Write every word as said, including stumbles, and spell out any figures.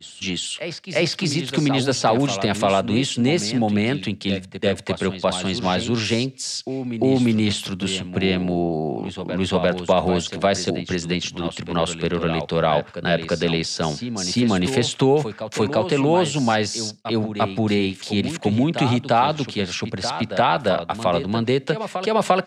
disso. É esquisito, é esquisito que o ministro da Saúde tenha falado isso nesse momento em que ele deve ter preocupações mais urgentes. O ministro do Supremo, Luiz Roberto Barroso, que vai ser o presidente do Tribunal Superior Eleitoral na época da eleição, se manifestou, foi cauteloso, mas eu apurei que ele ficou muito irritado, que achou precipitada a fala do Mandetta, que é uma fala